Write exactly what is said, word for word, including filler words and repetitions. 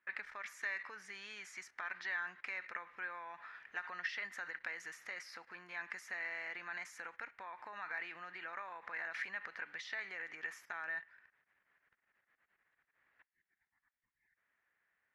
perché forse così si sparge anche proprio la conoscenza del paese stesso, quindi anche se rimanessero per poco, magari uno di loro poi alla fine potrebbe scegliere di restare.